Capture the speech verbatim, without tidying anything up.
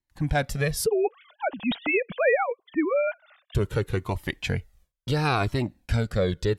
compared to this? Or did you see it play out to a, to a Coco Gauff victory? Yeah, I think Coco did